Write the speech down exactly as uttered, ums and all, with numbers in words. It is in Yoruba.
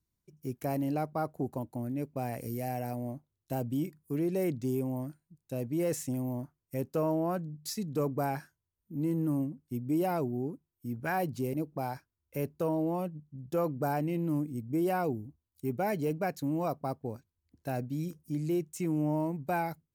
ìkánilápá kò kankan nípa ẹ̀yà ara wọn tàbí orílẹ̀-èdè wọn tàbí ẹ̀sìn wọn. Ẹ̀tọ́ wọn sì dọ́gba nínú ìgbéyàwó ìbáà jẹ́ nípa ẹ̀tọ́ wọn dọ́gba nínú ìgbéyàwó ìbáà jẹ́ ìgbà tí wọ́n wà papọ̀ tàbí ilé tí wọ́n bá